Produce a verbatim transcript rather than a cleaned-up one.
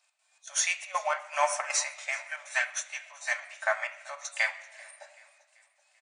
Su sitio web no ofrece ejemplos de los tipos de medicamentos que